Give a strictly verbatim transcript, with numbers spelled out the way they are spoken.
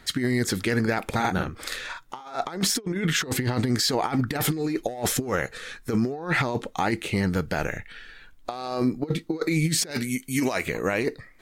experience of getting that platinum. Uh, I'm still new to trophy hunting, so I'm definitely all for it. The more help I can, the better. Um, what, what you said, you, you like it, right?